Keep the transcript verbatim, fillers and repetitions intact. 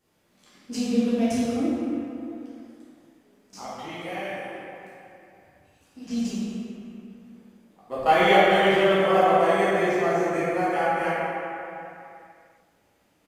जी बिल्कुल मैं ठीक हूँ। आप ठीक है? जी जी। बताइए अपने विषय में थोड़ा बताइए, देशवासी देखना चाहते हैं।